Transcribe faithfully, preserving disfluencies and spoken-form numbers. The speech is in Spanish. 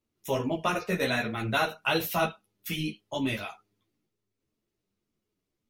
Formó parte de la hermandad Alpha Phi Omega.